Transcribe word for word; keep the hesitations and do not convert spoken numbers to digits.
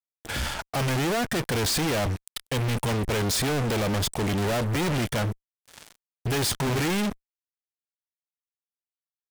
A medida que crecía en mi comprensión de la masculinidad bíblica, descubrí